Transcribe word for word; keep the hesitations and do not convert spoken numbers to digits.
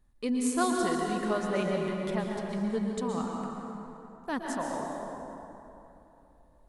Insulted because they had been kept in the dark. That's all.